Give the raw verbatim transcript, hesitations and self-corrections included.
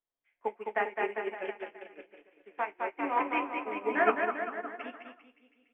conquistare i territori, si fa in questi modi una